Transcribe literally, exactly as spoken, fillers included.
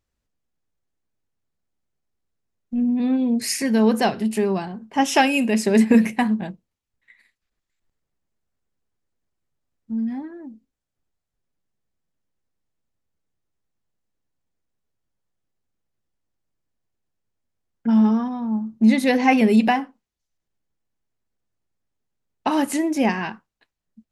嗯，是的，我早就追完了，它上映的时候就看了。嗯，哦，你是觉得他演的一般？哦，真假？